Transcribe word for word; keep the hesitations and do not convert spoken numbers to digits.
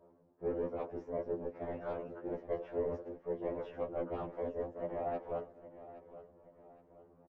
Rivers officers in the Canada increase patrols to project stronger ground presence at the airport.